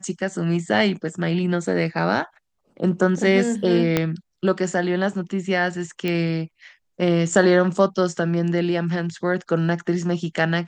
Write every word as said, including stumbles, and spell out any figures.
chica sumisa y pues Miley no se dejaba. Ujú, Entonces, ujú. eh, lo que salió en las noticias es que eh, salieron fotos también de Liam Hemsworth con una actriz mexicana